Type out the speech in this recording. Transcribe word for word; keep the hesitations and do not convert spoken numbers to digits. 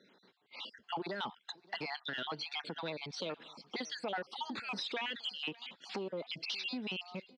No, we don't. Again, biology, get from the way. And so this is our foolproof strategy for achieving